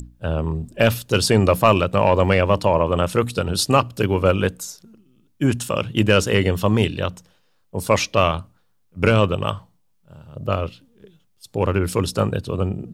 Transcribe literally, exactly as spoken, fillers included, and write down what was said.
efter syndafallet när Adam och Eva tar av den här frukten, hur snabbt det går väldigt utför i deras egen familj, att de första bröderna där spårar ur fullständigt och den